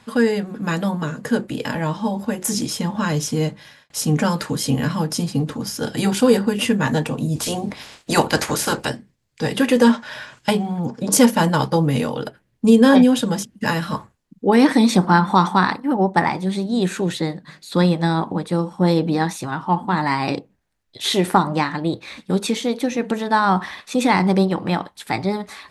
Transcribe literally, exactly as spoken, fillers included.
会买那种马克笔啊，然后会自己先画一些形状图形，然后进行涂色。有时候也会去买那种已经有的涂色本，对，就觉得，哎嗯，一切烦恼都没有了。你呢？你对，有什么兴趣爱好？我也很喜欢画画，因为我本来就是艺术生，所以呢，我就会比较喜欢画画来释放压力。尤其是就是不知道新西兰那边有没有，反正